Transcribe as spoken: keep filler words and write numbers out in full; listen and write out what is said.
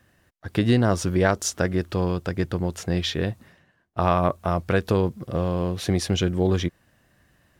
A keď je nás viac, tak je to, tak je to mocnejšie. A, a preto uh, si myslím, že je dôležité